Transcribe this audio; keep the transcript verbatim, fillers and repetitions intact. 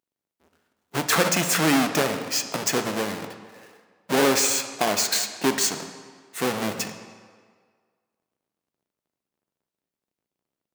With twenty-three days until the raid, Wallace asks Gibson for a meeting.